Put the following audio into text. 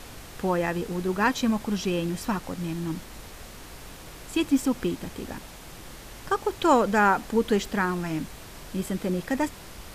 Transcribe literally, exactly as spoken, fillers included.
pojavi u drugačijem okruženju, svakodnevnom. Sjetim se upitati ga. Kako to da putuješ tramvajem? Nisam te nikada